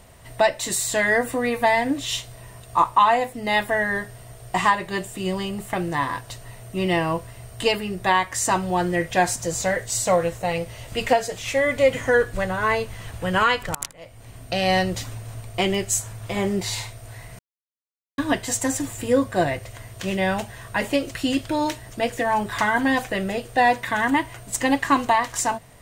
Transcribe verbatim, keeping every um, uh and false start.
But to serve revenge, I have never had a good feeling from that. You know, giving back someone their just desserts sort of thing. Because it sure did hurt when I when I got it. And and it's and no, it just doesn't feel good. You know, I think people make their own karma. If they make bad karma, it's going to come back some.